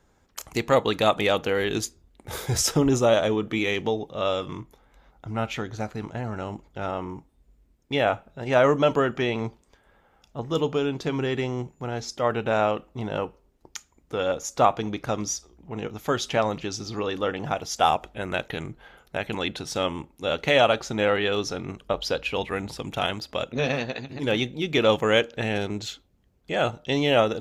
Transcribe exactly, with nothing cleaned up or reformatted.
they probably got me out there as, as soon as I, I would be able. Um, I'm not sure exactly, I don't know. Um, yeah, yeah, I remember it being a little bit intimidating when I started out. You know, the stopping becomes, when you're, the first challenges is really learning how to stop, and that can that can lead to some uh, chaotic scenarios and upset children sometimes, but, you know, you, you get over it, and, yeah, and, you know,